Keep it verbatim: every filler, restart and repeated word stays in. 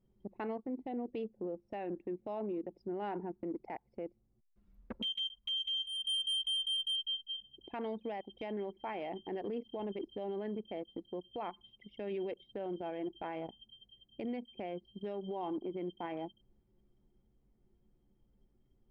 The panel's internal beeper will sound to inform you that an alarm has been detected. The panel's red general fire and at least one of its zonal indicators will flash to show you which zones are in fire. In this case, Zone one is in fire.